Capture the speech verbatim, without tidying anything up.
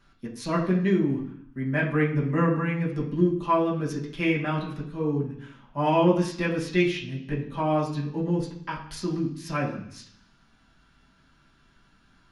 Yet Sarka knew, remembering the murmuring of the blue column as it came out of the cone, all this devastation had been caused in almost absolute silence.